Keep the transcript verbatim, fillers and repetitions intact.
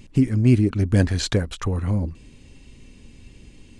He immediately bent his steps toward home.